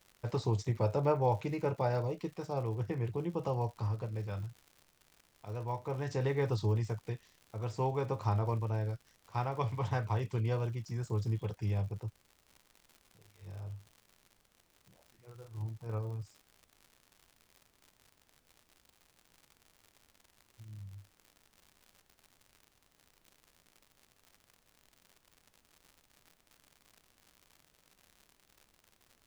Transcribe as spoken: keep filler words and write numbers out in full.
मैं तो सोच नहीं पाता, मैं वॉक ही नहीं कर पाया भाई, कितने साल हो गए, मेरे को नहीं पता वॉक कहाँ करने जाना है। अगर वॉक करने चले गए तो सो नहीं सकते, अगर सो गए तो खाना कौन बनाएगा, खाना कौन बनाए भाई, दुनिया भर की चीजें सोचनी पड़ती है यहाँ पे तो। सही है यार, इधर उधर घूमते रहो बस। हम्म।